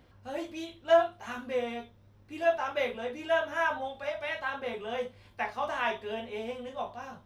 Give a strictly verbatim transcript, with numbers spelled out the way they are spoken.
เฮ้ยพี่เริ่มตามเบรกพี่เริ่มตามเบรกเลยพี่เริ่มห้าโมงเป๊ะๆตามเบรกเลยแต่เขาถ่ายเกินเองนึกออกป่ะ